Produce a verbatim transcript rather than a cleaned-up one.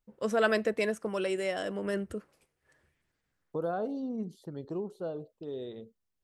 ¿O solamente tienes como la idea de momento? Por ahí se me cruza, ¿viste?